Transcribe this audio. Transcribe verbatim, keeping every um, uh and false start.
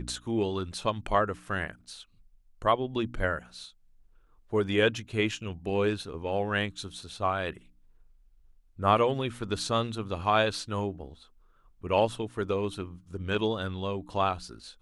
school in some part of France, probably Paris, for the education of boys of all ranks of society, not only for the sons of the highest nobles, but also for those of the middle and low classes,